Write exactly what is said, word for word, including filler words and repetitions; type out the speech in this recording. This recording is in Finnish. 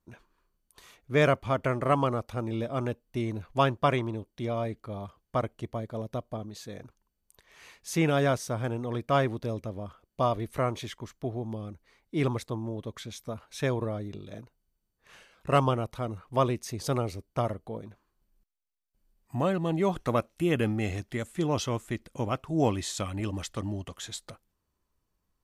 Veerabhadran Ramanathanille annettiin vain pari minuuttia aikaa parkkipaikalla tapaamiseen. Siinä ajassa hänen oli taivuteltava paavi Franciscus puhumaan ilmastonmuutoksesta seuraajilleen. Ramanathan valitsi sanansa tarkoin. Maailman johtavat tiedemiehet ja filosofit ovat huolissaan ilmastonmuutoksesta.